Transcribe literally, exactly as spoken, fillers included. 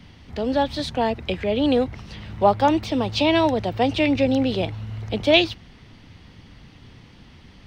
thumbs up, subscribe if you're already new. Welcome to my channel with Adventure and Journey Begin. In today's